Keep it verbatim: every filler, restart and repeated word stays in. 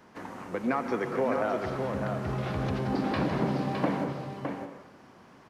But not to the courthouse. Not to the courthouse.